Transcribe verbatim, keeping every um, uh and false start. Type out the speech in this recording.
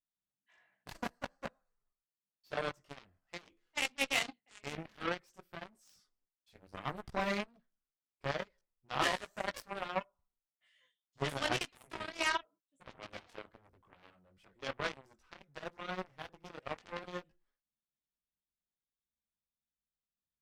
Shout out to Kim. Hey, hey, hey, hey. In Eric's defense, she was on the plane. Okay, not all the facts went out. Just let me get the story out. Just I'm like joking with the ground, I'm sure. Yeah, right. It was a tight deadline. Had to get it uploaded.